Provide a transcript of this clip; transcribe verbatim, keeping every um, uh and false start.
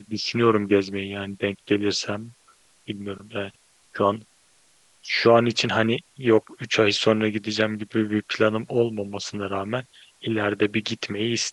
Düşünüyorum gezmeyi yani denk gelirsem. Bilmiyorum da şu an şu an için hani yok üç ay sonra gideceğim gibi bir planım olmamasına rağmen ileride bir gitmeyi